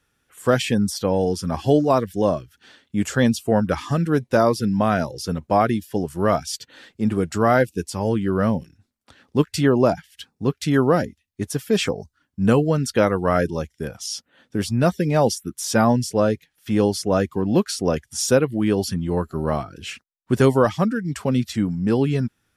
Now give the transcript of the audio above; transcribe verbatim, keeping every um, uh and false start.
fresh installs, and a whole lot of love, you transformed a hundred thousand miles and a body full of rust into a drive that's all your own. Look to your left. Look to your right. It's official. No one's got a ride like this. There's nothing else that sounds like, feels like, or looks like the set of wheels in your garage. With over one hundred twenty-two million